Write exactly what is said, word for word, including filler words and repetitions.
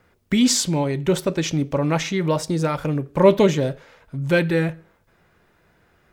Písmo je dostatečný pro naši vlastní záchranu, protože vede